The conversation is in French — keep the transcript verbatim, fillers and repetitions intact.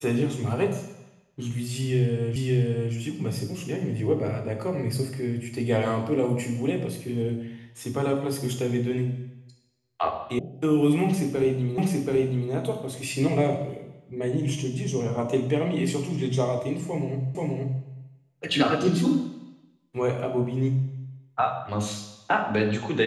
C'est-à-dire, je m'arrête, je lui dis, euh, je, dis, euh, je lui dis, bon, bah, c'est bon, je suis là. Il me dit, ouais, bah d'accord, mais sauf que tu t'es garé un peu là où tu voulais parce que c'est pas la place que je t'avais donnée. Et heureusement que c'est pas l'éliminatoire, c'est pas l'éliminatoire parce que sinon, là, euh, Manil, je te le dis, j'aurais raté le permis et surtout, je l'ai déjà raté une fois, moi. Une fois, moi. Tu l'as raté dessous? Ouais, à Bobigny. Ah, mince. Ah, bah du coup,